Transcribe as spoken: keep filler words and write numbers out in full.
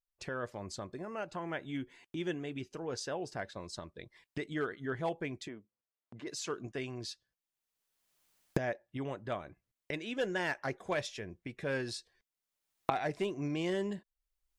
tariff on something. I'm not talking about you even maybe throw a sales tax on something, that you're you're helping to get certain things that you want done. And even that I question, because I, I think men